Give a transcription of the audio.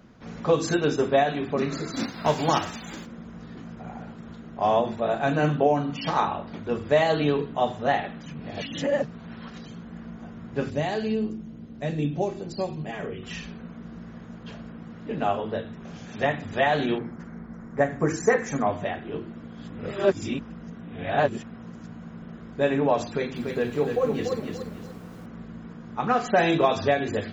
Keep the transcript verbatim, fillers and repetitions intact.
considers the value, for instance, of life, uh, of uh, an unborn child, the value of that, the value and the importance of marriage. You know that that value, that perception of value, yeah, that it was twenty, thirty, or forty years ago. I'm not saying God's value is